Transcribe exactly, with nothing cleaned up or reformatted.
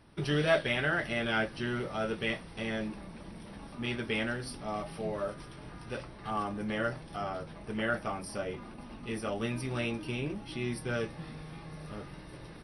Drew that banner and uh, drew uh, the ban and made the banners uh, for the um, the mar uh, the marathon site is uh, Lindsay Lane King. She's the